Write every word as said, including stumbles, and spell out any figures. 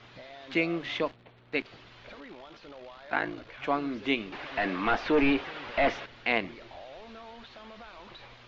Cheng Siok Teck, Tan Chuan Jin, and Masuri S N